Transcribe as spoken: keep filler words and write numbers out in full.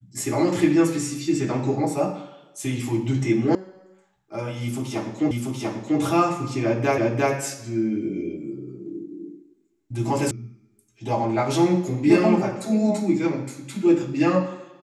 C'est vraiment très bien spécifié, c'est dans le Coran ça. C'est il faut deux témoins, euh, il faut qu'il y ait un contrat, il faut qu'il y ait un contrat, il faut qu'il y ait la date, la date de, de quand est-ce que je dois rendre l'argent, combien, enfin, tout, tout, exactement, tout, tout doit être bien